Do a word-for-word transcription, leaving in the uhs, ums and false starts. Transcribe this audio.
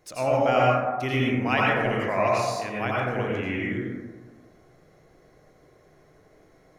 It's all about getting my point across and my point of view